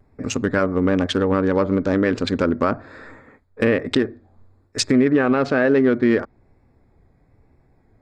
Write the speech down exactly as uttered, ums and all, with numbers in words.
προσωπικά δεδομένα, ξέρω εγώ, να διαβάζουμε τα email σας κτλ. Ε, και στην ίδια ανάσα έλεγε ότι